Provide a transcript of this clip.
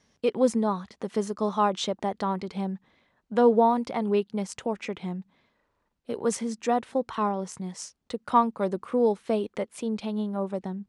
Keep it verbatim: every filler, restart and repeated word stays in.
It was not the physical hardship that daunted him, though want and weakness tortured him. It was his dreadful powerlessness to conquer the cruel fate that seemed hanging over them.